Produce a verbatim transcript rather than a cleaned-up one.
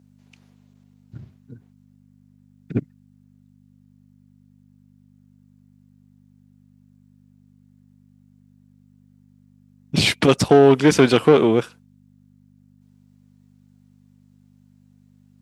Je suis pas trop anglais, ça veut dire quoi? Ouais.